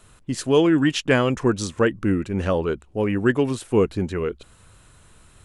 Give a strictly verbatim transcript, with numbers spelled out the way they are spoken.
He slowly reached down towards his right boot and held it, while he wriggled his foot into it.